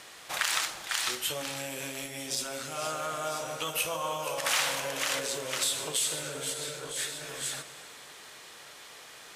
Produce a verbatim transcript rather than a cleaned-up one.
تو نیز هم دوتا از حسین